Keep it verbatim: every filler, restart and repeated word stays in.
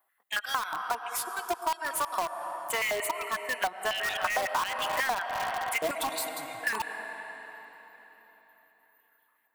다가 막 숨을 턱 하면서 이제 서울 같은 남자를 아니까 이제 그, 그